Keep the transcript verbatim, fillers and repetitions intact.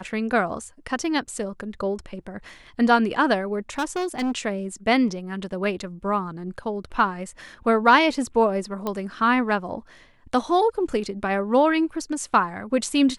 chattering girls, cutting up silk and gold paper, and on the other were trestles and trays bending under the weight of brawn and cold pies, where riotous boys were holding high revel, the whole completed by a roaring Christmas fire which seemed